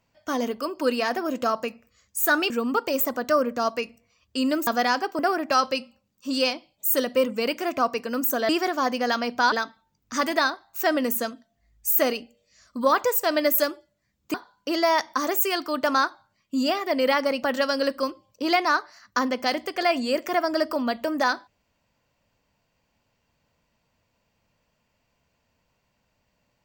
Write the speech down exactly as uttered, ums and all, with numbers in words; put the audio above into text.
பலருக்கும் புரியாத ஒரு டாபிக், சமீப ரொம்ப பேசப்பட்ட ஒரு டாபிக், இன்னும் தவறாக போன ஒரு டாபிக், ஏன் சில பேர் வெறுக்கிற டாபிக்னும் சொல்ல தீவிரவாதிகள் அமைப்பாலாம். அதுதான் ஃபெமினிசம். சரி, வாட் இஸ் ஃபெமினிசம்? இல்ல அரசியல் கூட்டமா? ஏன் அதை நிராகரிப்படுறவங்களுக்கும் இல்லனா அந்த கருத்துக்களை ஏற்கிறவங்களுக்கும் மட்டும்தான்